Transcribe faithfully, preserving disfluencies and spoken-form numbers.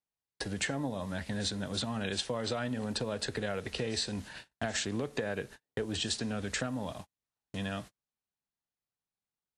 to the tremolo mechanism that was on it. As far as I knew, until I took it out of the case and actually looked at it, it was just another tremolo, you know.